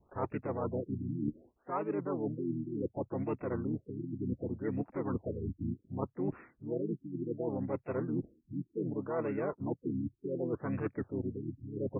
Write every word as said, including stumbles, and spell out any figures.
ಸ್ಥಾಪಿತವಾದ ಇದು ಸಾವಿರದ ಒಂಬೈನೂರ ಎಪ್ಪತ್ತೊಂಬತ್ತರಲ್ಲಿ ಸಾರ್ವಜನಿಕರಿಗೆ ಮುಕ್ತಗೊಳಿಸಲಾಯಿತು ಮತ್ತು ಎರಡು ಸಾವಿರದ ಒಂಬತ್ತರಲ್ಲಿ ವಿಶ್ವ ಮೃಗಾಲಯ ಮತ್ತು ಮುಖ್ಯಾಲಯ ಸಂಘಕ್ಕೆ ಸೇರಿದ ಭಾರತ